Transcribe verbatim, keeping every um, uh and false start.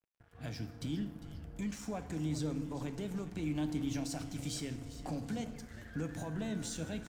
ajoute-t-il, une fois que les hommes auraient développé une intelligence artificielle complète, le problème serait